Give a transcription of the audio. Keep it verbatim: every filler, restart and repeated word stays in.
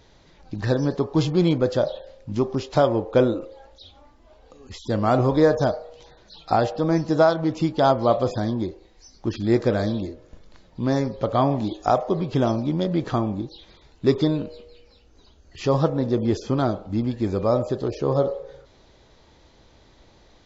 कि घर में तो कुछ भी नहीं बचा, जो कुछ था वो कल इस्तेमाल हो गया था। आज तो मैं इंतजार भी थी कि आप वापस आएंगे, कुछ लेकर आएंगे, मैं पकाऊंगी, आपको भी खिलाऊंगी, मैं भी खाऊंगी। लेकिन शौहर ने जब ये सुना बीवी की ज़बान से, तो शौहर